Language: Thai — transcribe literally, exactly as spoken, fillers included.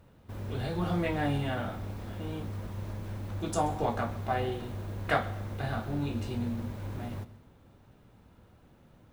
หรือให้กูทำยังไงอ่ะให้กูจองตั๋วกลับไปกลับไปหาพวกมึงอีกทีนึงไหม